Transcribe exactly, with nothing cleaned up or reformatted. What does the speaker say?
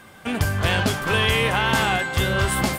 And we play hard just for